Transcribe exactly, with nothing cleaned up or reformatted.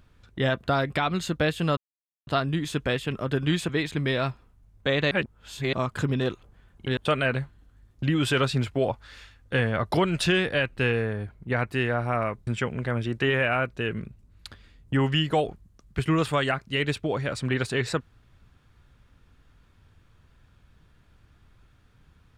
Ja, der er en gammel Sebastian, og der er en ny Sebastian, og den nye er væsentligt mere badass og kriminel. Sådan er det. Livet sætter sine spor. Øh, og grunden til, at øh, jeg, har, det, jeg har pensionen, kan man sige, det er, at øh, jo, vi i går besluttede os for at jagte ja, det spor her, som leder til ekstra